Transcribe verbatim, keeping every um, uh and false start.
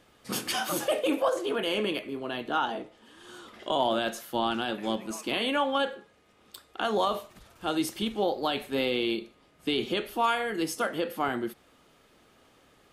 He wasn't even aiming at me when I died. Oh, that's fun. I love this game. You know what? I love how these people, like, they they hip fire. They start hip firing before.